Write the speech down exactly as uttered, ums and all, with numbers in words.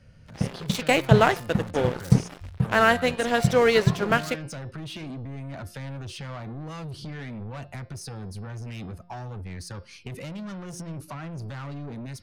She gave her life for the cause. And I think that her story is a dramatic... I appreciate you being a fan of the show. I love hearing what episodes resonate with all of you. So if anyone listening finds value in this